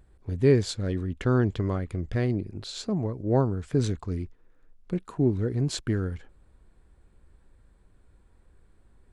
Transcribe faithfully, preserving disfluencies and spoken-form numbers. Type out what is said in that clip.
With this I returned to my companions, somewhat warmer physically, but cooler in spirit.